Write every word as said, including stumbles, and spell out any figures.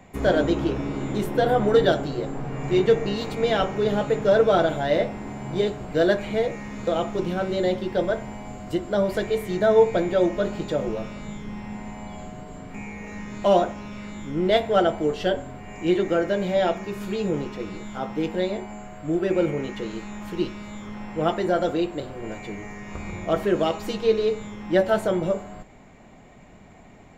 इस तरह देखिए, इस तरह मुड़ जाती है। तो ये जो बीच में आपको यहाँ पे कर्व आ रहा है ये गलत है, तो आपको ध्यान देना है कि कमर जितना हो सके सीधा हो, पंजा ऊपर खिंचा हुआ। और नेक वाला पोर्शन, ये जो गर्दन है आपकी फ्री होनी चाहिए, आप देख रहे हैं मूवेबल होनी चाहिए, फ्री, वहाँ पे ज़्यादा वेट नहीं होना चाहिए। और फिर वापसी के लिए यथासंभव